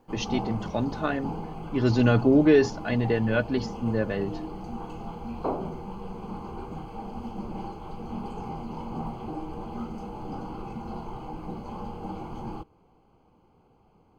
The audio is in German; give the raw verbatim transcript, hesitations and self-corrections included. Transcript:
besteht in Trondheim. Ihre Synagoge ist eine der nördlichsten der Welt.